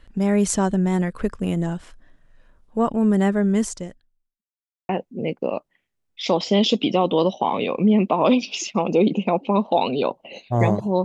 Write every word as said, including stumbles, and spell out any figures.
Mary saw the manner quickly enough. What woman ever missed it? 那个首先是比较多的黄油，面包上就一定要放黄油，然嗯后